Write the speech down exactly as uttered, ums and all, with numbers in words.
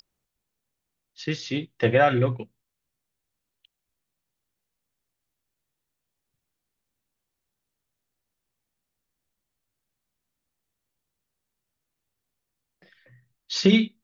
Sí, sí, te quedas loco. Sí,